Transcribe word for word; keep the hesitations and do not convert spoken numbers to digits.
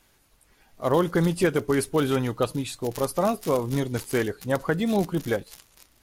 Роль Комитета по использованию космического пространства в мирных целях необходимо укреплять.